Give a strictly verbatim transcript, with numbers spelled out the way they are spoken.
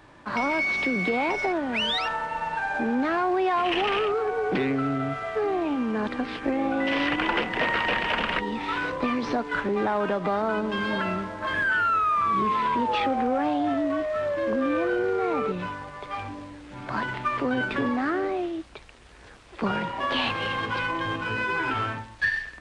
Hearts together. Now we are one. Mm. I'm not afraid. If there's a cloud above, if it should rain, we'll let it. But for tonight, forget it.